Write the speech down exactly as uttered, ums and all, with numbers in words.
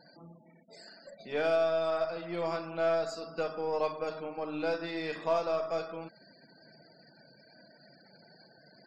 يا أيها الناس اتقوا ربكم الذي خلقكم